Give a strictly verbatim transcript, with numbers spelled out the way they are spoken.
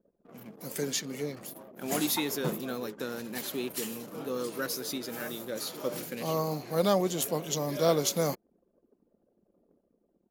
mm-hmm. and finishing the games. And what do you see as a, you know, like the next week and the rest of the season? How do you guys hope to finish? Um, right now, we're just focused on Dallas now.